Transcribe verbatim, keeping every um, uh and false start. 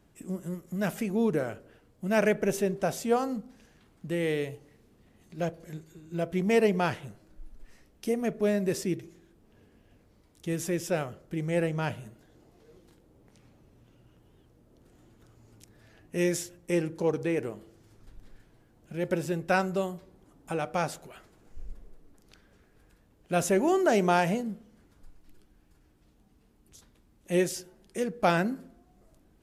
una figura, una representación de la, la primera imagen. ¿Qué me pueden decir? ¿Qué es esa primera imagen? Es el Cordero, representando a la Pascua. La segunda imagen es el pan